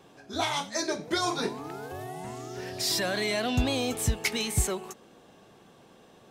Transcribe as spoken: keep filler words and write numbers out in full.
Live in the building. Shorty, I don't mean to be so